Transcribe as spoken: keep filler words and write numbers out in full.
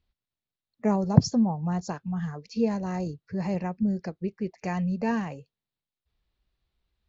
เรารับสมองมาจากมหาวิทยาลัยเพื่อให้รับมือกับวิกฤตการณ์นี้ได้